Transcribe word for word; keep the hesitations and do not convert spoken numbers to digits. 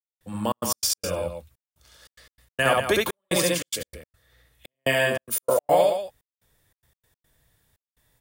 months still. Now, Bitcoin is interesting. And for all